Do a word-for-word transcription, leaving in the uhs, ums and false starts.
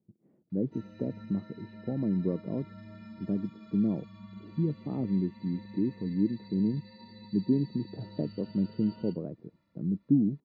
welche Steps mache ich vor meinem Workout. Und da gibt es genau vier Phasen, durch die ich gehe vor jedem Training, mit denen ich mich perfekt auf mein Training vorbereite, damit du